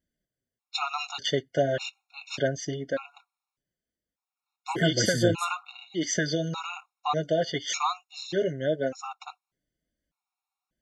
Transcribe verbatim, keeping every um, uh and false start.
Çekler, Frenzy'yi de. İlk sezon, ilk sezonlara daha çekişiyorum ya ben.